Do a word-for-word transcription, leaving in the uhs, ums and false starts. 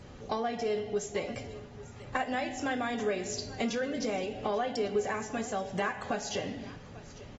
All I did was think. At nights, my mind raced, and during the day, all I did was ask myself that question.